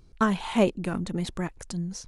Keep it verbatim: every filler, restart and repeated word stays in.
I hate going to Miss Braxton's.